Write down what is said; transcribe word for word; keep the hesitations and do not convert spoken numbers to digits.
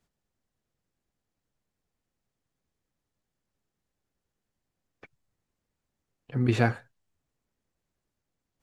En Village.